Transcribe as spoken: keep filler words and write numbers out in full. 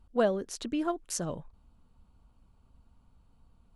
Well, it's to be hoped so.